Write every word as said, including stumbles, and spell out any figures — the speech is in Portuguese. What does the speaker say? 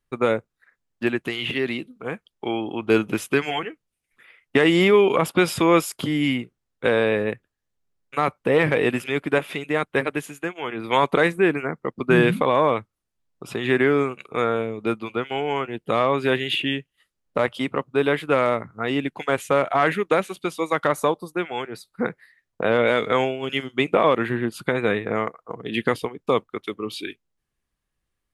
da, de ele ter ingerido, né, o, o dedo desse demônio. E aí o- as pessoas que é, na Terra, eles meio que defendem a Terra desses demônios, vão atrás dele, né, pra poder Uhum. falar, ó, você ingeriu é, o dedo de um demônio e tal, e a gente tá aqui pra poder lhe ajudar. Aí ele começa a ajudar essas pessoas a caçar outros demônios. É, é- é um anime bem da hora, o Jujutsu Kaisen. É uma é uma indicação muito top que eu tenho pra você.